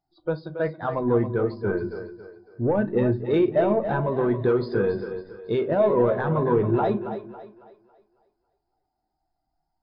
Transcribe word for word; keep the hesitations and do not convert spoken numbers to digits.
Specific amyloidosis. What is A L amyloidosis? A L or amyloid light?